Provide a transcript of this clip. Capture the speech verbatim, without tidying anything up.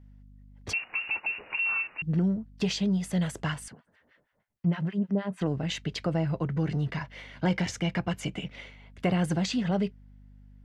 Dnů těšení se na spásu. Navlídná slova špičkového odborníka, lékařské kapacity, která z vaší hlavy